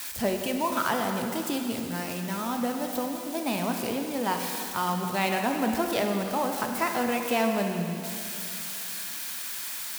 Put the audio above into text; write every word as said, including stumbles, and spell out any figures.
Thì Kim muốn hỏi là những cái chiêm nghiệm này nó đến với Tuấn thế nào á, kiểu giống như là uh, một ngày nào đó mình thức dậy và mình có một khoảnh khắc Eureka, mình